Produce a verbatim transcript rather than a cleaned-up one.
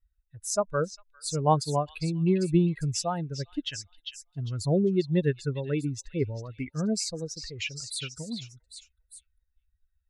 At supper, Sir Launcelot came near being consigned to the kitchen, and was only admitted to the ladies' table at the earnest solicitation of Sir Gawain.